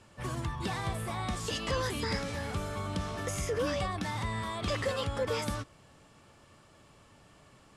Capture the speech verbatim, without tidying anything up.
伊藤さん、すごいテクニックです。